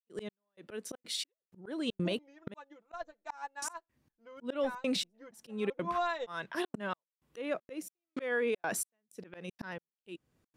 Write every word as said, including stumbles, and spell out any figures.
completely annoyed, but it's like she really make little things she's asking you to improve on. I don't know. They they seem very uh, sensitive anytime Kate